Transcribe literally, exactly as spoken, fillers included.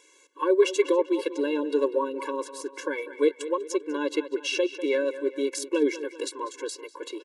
I wish to God we could lay under the wine casks that train, which, once ignited, would shake the earth with the explosion of this monstrous iniquity.